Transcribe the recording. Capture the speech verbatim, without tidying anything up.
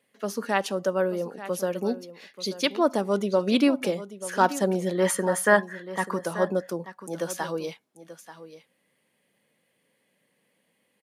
Poslucháčov dovolujem upozorniť, že teplota vody vo výrivke s chlapcami z el es en es takúto hodnotu nedosahuje.